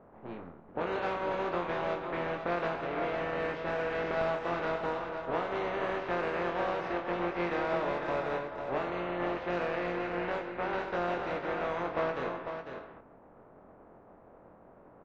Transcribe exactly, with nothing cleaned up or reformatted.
قل أعوذ برب الفلق من شر ما خلق ومن شر غاسق إذا وقب ومن شر النفاثات في العقد